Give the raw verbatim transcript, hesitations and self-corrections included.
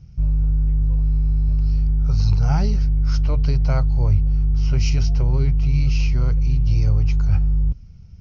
Знаешь, что ты такой? Существует еще и девочка.